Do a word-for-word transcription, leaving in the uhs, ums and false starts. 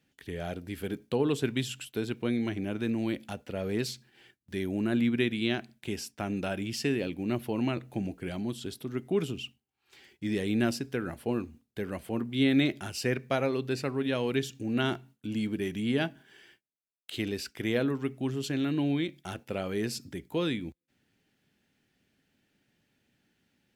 crear todos los servicios que ustedes se pueden imaginar de nube a través de una librería que estandarice de alguna forma cómo creamos estos recursos. Y de ahí nace Terraform. Terraform viene a ser para los desarrolladores una librería que les crea los recursos en la nube a través de código.